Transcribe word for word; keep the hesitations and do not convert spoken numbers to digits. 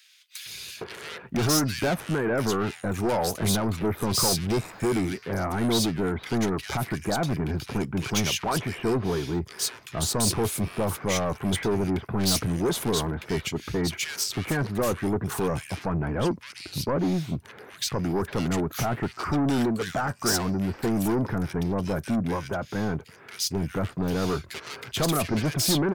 You heard Best Night Ever as well, and that was their song called This City. Uh, I know that their singer Patrick Gavigan has play, been playing a bunch of shows lately. I uh, saw him post some stuff uh, from the show that he was playing up in Whistler on his Facebook page. So chances are, if you're looking for a, a fun night out, some buddies, and probably work something out with Patrick crooning in the background in the same room kind of thing. Love that dude, love that band. Best Night Ever. Coming up in just a few minutes.